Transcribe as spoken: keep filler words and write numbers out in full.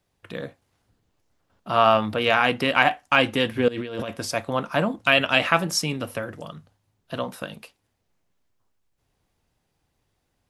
character. Um, but yeah, I did I I did really really like the second one. I don't I I haven't seen the third one. I don't think.